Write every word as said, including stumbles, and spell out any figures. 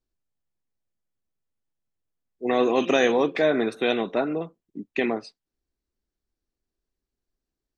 Una, otra de vodka, me lo estoy anotando. ¿Y qué más?